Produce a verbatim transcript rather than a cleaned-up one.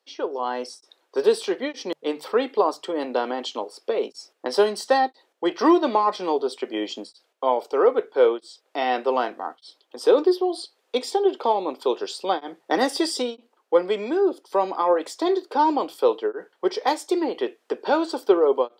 visualize the distribution in three plus two n dimensional space. And so instead, we drew the marginal distributions of the robot pose and the landmarks. And so this was extended Kalman filter SLAM. And as you see, when we moved from our extended Kalman filter, which estimated the pose of the robot